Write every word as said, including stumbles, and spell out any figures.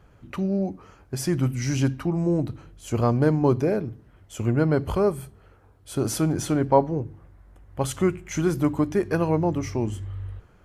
Tout, essayer de juger tout le monde sur un même modèle, sur une même épreuve, ce, ce n'est ce n'est pas bon. Parce que tu laisses de côté énormément de choses.